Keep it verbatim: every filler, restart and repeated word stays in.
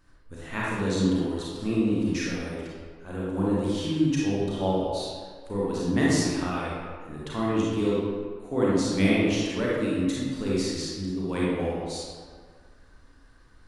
with half a dozen doors plainly contrived out of one of the huge old halls, for it was immensely high, and the tarnished gilt cornice vanished directly in two places into the white walls.